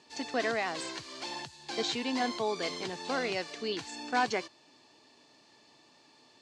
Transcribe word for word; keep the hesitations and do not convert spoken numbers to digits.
to Twitter as the shooting unfolded in a flurry of tweets. Project